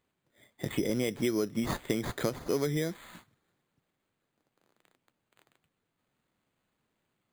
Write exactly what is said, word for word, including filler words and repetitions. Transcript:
Have you any idea what these things cost over here?